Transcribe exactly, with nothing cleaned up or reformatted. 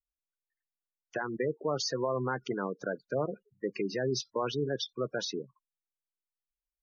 També qualsevol màquina o tractor de què ja disposi l'explotació.